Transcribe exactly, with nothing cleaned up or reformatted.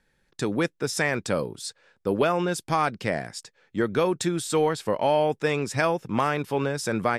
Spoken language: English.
to With the Santos, the Wellness Podcast, your go-to source for all things health, mindfulness, and vitality.